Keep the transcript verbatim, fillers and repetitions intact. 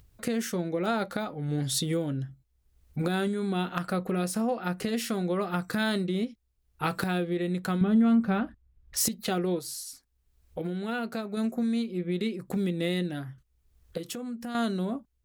akeshongoro aka omunsi yoona. Bwanyuma akakurasaho akeshongoro akandi akabaire nikamanywa nka Sichalos omu mwaka gw'enkumi ibiri ikumi n'ena. Ekyomutaano